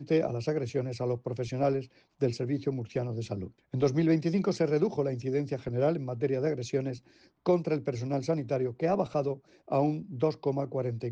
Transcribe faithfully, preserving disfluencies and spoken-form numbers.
a las agresiones a los profesionales del Servicio Murciano de Salud. En dos mil veinticinco se redujo la incidencia general en materia de agresiones contra el personal sanitario, que ha bajado a un dos coma cuarenta y cuatro.